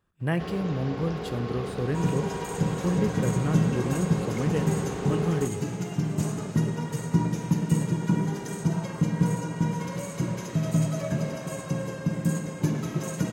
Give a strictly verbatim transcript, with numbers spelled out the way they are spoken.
ᱱᱟᱭᱠᱮ ᱢᱚᱝᱜᱚᱞ ᱪᱚᱸᱱᱫᱽᱨᱚ ᱥᱚᱨᱮᱱ ᱫᱚ ᱯᱚᱸᱱᱰᱮᱛ ᱨᱚᱜᱷᱩᱱᱟᱛᱷ ᱢᱩᱨᱢᱩ ᱥᱚᱢᱚᱭ ᱨᱮᱱ ᱚᱱᱚᱬᱦᱤᱭᱟᱹ।